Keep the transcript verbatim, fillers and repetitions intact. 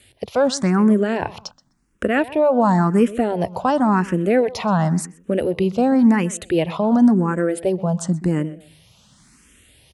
At first they only laughed, but after a while they found that quite often there were times when it would be very nice to be at home in the water as they once had been.